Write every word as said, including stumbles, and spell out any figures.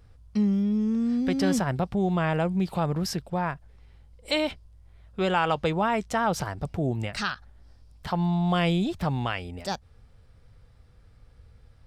ไปเจอศาลพระภูมิมาแล้วมีความรู้สึกว่าเอ๊ะเวลาเราไปไหว้เจ้าศาลพระภูมิเนี่ยทำไมทำไมเนี่ย